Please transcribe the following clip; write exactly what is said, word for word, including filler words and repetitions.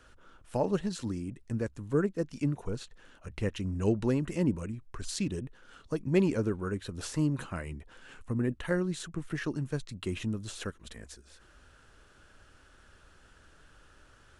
followed his lead, and that the verdict at the inquest, attaching no blame to anybody, proceeded, like many other verdicts of the same kind, from an entirely superficial investigation of the circumstances.